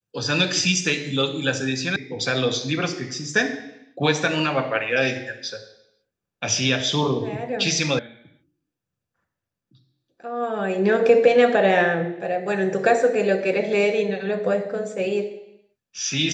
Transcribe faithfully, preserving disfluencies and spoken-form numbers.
O sea, no existe. Y, lo, y las ediciones, o sea, los libros que existen cuestan una barbaridad de dinero. O sea, así absurdo. Claro. Muchísimo dinero. Ay, no, qué pena para, para, bueno, en tu caso que lo querés leer y no lo podés conseguir. Sí,